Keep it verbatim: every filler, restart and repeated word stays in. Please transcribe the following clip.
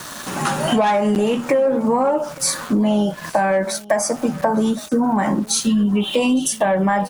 While later works make her specifically human, she retains her magic.